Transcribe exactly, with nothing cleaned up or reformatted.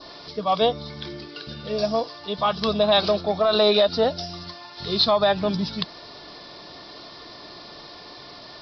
দেখতে পাবে। এই দেখো এই পাটগুলো দেখো একদম কোকড়া লেগে গেছে, এই সব একদম বৃষ্টি